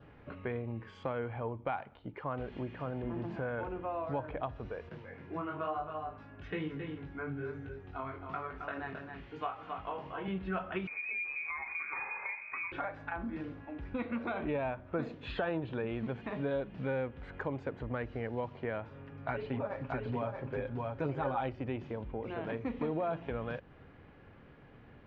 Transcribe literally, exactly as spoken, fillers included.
being so held back, you kind of we kind of needed to our, rock it up a bit. One of our, our team, team members, I won't, I won't say names, name, was like, was like, oh, are you doing are you tracks ambient? Yeah, but strangely, the the the concept of making it rockier actually work, did actually work a bit. Did work. Doesn't sound like A C D C, unfortunately. No. We're working on it.